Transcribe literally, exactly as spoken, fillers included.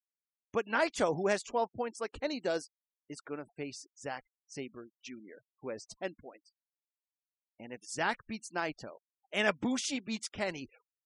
But Naito, who has twelve points like Kenny does, is going to face Zack Sabre Junior, who has ten points. And if Zack beats Naito, and Ibushi beats Kenny,